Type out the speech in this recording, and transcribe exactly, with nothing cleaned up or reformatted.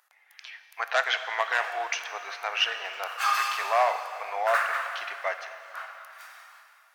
Мы также помогаем улучшить водоснабжение на Токелау, Вануату и Кирибати.